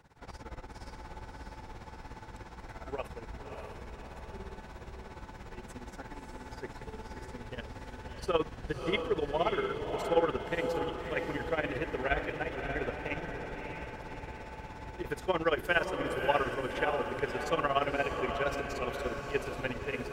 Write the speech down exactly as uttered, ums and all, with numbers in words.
roughly eighteen seconds, sixteen, sixteen, yeah. So the deeper the water, the slower the ping. So you, like when you're trying to hit the rack at night, you hear the ping. If it's going really fast, that means the water is really shallow because the sonar automatically adjusts itself so it gets as many pings